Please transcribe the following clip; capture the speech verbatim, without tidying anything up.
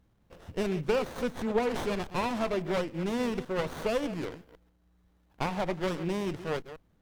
In this situation, I have a great need for a Savior. I have a great need for